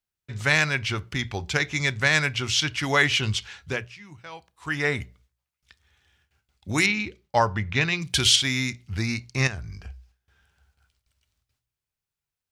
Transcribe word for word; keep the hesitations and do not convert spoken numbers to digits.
advantage of people, taking advantage of situations that you help create. We are beginning to see the end